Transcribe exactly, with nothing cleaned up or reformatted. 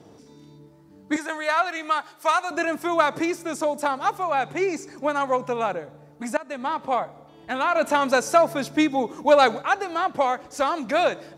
Because in reality, my father didn't feel at peace this whole time. I felt at peace when I wrote the letter because I did my part. And a lot of times as selfish people, we're like, I did my part, so I'm good.